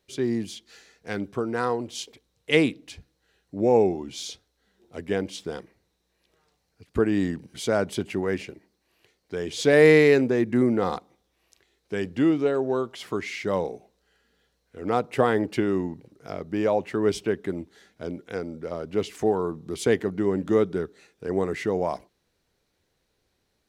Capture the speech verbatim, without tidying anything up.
and pronounced eight woes against them. It's a pretty sad situation. They say and they do not. They do their works for show. They're not trying to uh, be altruistic and and and uh, just for the sake of doing good. They they want to show off.